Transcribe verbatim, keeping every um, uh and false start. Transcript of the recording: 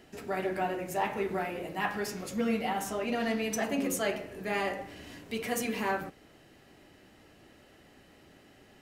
The writer got it exactly right, and that person was really an asshole. You know what I mean? So I think it's like that because you have